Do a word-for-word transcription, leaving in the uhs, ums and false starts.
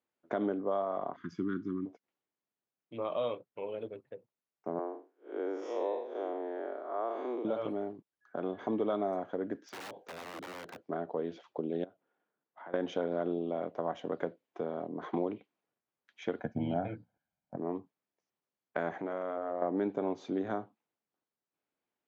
كمل بقى حاسبات زي ما انت. ما اه هو غالبا كده. تمام. لا اه تمام. الحمد لله انا خريج اتصالات، الدنيا كانت معايا كويسه في الكليه. حاليا شغال تبع شبكات محمول شركه ما. م- تمام. احنا مينتنانس ليها،